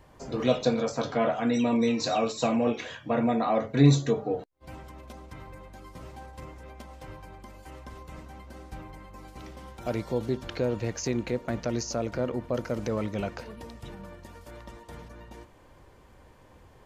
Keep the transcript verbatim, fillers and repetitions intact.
दुर्लभ चंद्र सरकार, अनिमा मिन्ज और सामुएल बर्मन और प्रिंस टोको। और कोविड कर वैक्सीन के पैंतालीस साल कर ऊपर कर देवल गलक।